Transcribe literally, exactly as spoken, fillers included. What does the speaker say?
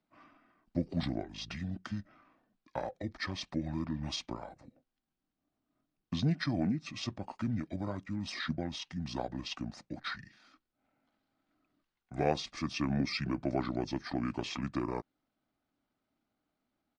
Pokuřoval z dýmky a občas pohlédl na zprávu. Z ničeho nic se pak ke mně obrátil s šibalským zábleskem v očích. Vás přece musíme považovat za člověka s literární.